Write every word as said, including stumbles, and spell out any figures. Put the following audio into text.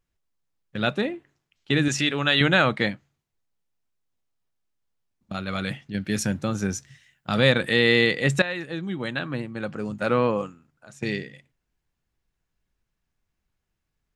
¿Te late? ¿Quieres decir una y una o qué? Vale, vale, yo empiezo entonces. A ver, eh, esta es, es muy buena, me, me la preguntaron hace...